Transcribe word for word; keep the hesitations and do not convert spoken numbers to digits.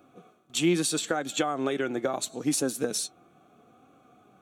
Jesus describes John later in the gospel. He says this,